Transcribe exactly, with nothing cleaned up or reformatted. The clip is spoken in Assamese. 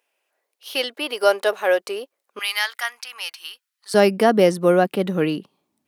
শিল্পী দিগন্ত ভাৰতী, মৃণালকান্তি মেধি, যজ্ঞা বেজবৰুৱাকে ধৰি